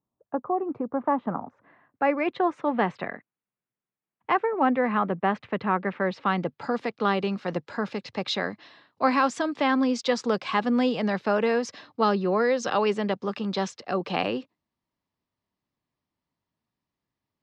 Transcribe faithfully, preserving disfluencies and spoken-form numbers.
According to Professionals, by Rachel Sylvester. Ever wonder how the best photographers find the perfect lighting for the perfect picture? Or how some families just look heavenly in their photos while yours always end up looking just okay?